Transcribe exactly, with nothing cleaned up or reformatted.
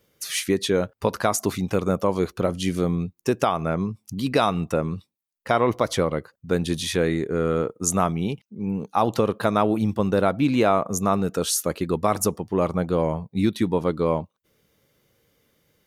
w świecie podcastów internetowych prawdziwym tytanem, gigantem. Karol Paciorek będzie dzisiaj z nami, autor kanału Imponderabilia, znany też z takiego bardzo popularnego YouTube'owego